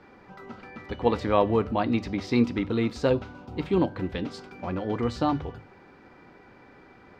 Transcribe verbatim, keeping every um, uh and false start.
The quality of our wood might need to be seen to be believed, so if you're not convinced, why not order a sample?